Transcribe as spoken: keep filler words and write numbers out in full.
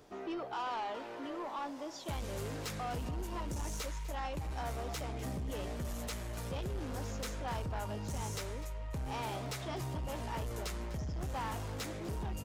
If you are new on this channel or you have not subscribed our channel yet, then you must subscribe our channel and press the bell icon so that you do not